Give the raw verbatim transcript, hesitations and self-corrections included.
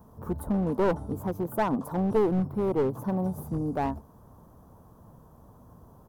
부총리도 사실상 정계 은폐를 선언했습니다.